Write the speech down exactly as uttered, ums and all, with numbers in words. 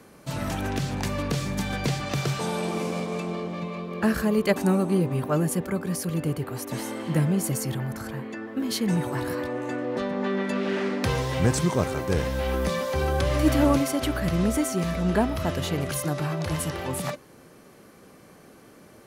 ახალი ტექნოლოგიები ყველაზე პროგრესული დედიკოსთვის და მიზეზი რომ უთხრა მე შენ მიყვარხარ მეც მიყვარხარ დე თითოეული საჩუქარი მიზეზია რომ გამოხატო შენი გრძნობა ამ გაზაფხულზე